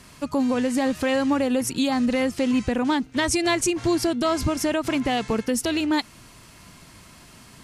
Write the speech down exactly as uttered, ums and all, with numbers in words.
con goles de Alfredo Morelos y Andrés Felipe Román. Nacional se impuso dos por cero frente a Deportes Tolima.